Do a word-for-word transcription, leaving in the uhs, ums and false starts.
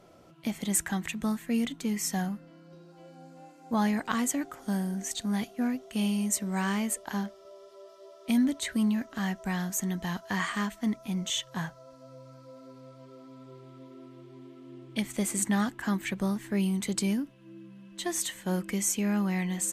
if it is comfortable for you to do so. While your eyes are closed, let your gaze rise up in between your eyebrows and about a half an inch up. If this is not comfortable for you to do, just focus your awareness